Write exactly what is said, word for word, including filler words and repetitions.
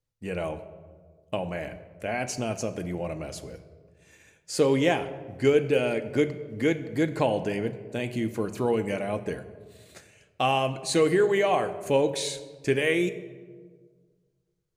you know, oh man, that's not something you want to mess with. So yeah, good, uh, good, good, good call, David. Thank you for throwing that out there. Um, so here we are, folks. Today,